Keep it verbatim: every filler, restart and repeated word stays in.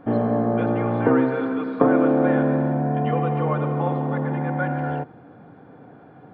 This new series is The Silent Men, and you'll enjoy the most